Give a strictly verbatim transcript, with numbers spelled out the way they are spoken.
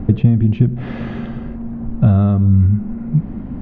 championship. Um,